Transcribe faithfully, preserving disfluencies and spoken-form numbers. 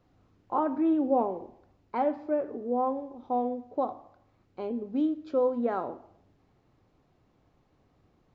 Audrey Wong Alfred Wong Hong Kwok and Wee Cho Yaw